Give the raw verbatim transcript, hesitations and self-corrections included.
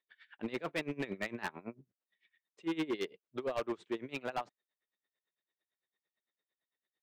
อันนี้ก็เป็นหนึ่งในหนังที่ดูเอาดูสตรีมมิ่งแล้วเรา